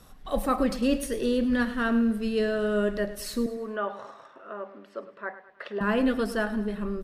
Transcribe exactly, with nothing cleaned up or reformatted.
Auf Fakultätsebene haben wir dazu noch äh, so ein paar kleinere Sachen. Wir haben